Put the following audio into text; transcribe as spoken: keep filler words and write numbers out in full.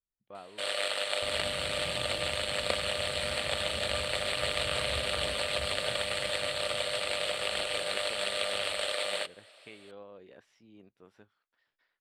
Va, duro. Es que yo y así, entonces